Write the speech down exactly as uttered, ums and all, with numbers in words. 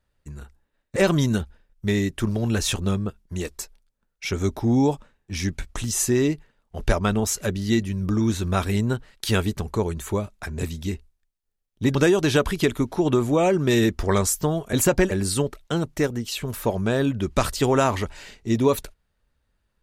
Hermine, mais tout le monde la surnomme Miette. Cheveux courts, jupe plissée, en permanence habillée d'une blouse marine qui invite encore une fois à naviguer. Les ont d'ailleurs déjà pris quelques cours de voile, mais pour l'instant, elles s'appellent. Elles ont interdiction formelle de partir au large et doivent